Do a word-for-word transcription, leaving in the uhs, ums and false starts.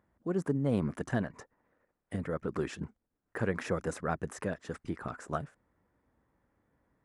What is the name of the tenant? Interrupted Lucian, cutting short this rapid sketch of Peacock's life.